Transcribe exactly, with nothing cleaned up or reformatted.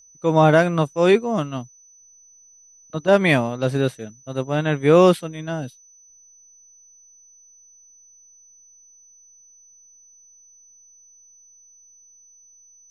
¿Como aracnofóbico o no? No te da miedo la situación, no te pone nervioso ni nada de eso.